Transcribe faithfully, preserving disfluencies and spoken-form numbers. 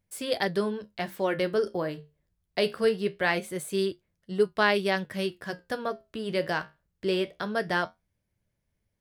ꯁꯤ ꯑꯗꯨꯝ ꯑꯦꯐꯣꯔꯗꯦꯕꯜ ꯑꯣꯏ, ꯑꯩꯈꯣꯏꯒꯤ ꯄ꯭ꯔꯥꯏꯁ ꯑꯁꯤ ꯂꯨꯄꯥ ꯌꯥꯡꯈꯩ ꯈꯛꯇꯃꯛ ꯄꯤꯔꯒ ꯄ꯭ꯂꯦꯠ ꯑꯃꯗ